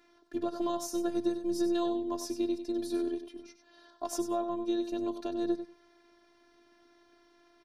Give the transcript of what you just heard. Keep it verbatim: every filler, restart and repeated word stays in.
Bir bakıma aslında hedefimizin ne olması gerektiğini bize öğretiyor. Asıl varmam gereken nokta nerede?